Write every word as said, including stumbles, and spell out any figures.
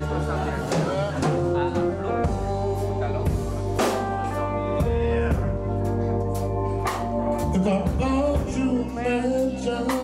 If I bought you a mansion